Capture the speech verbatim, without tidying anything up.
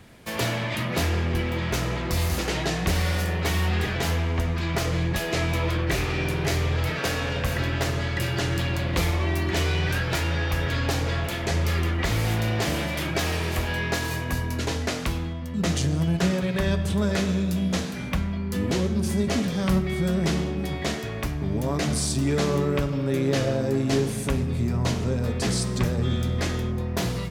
Plane, you wouldn't think it happened. Once you're in the air, you think you're there to stay.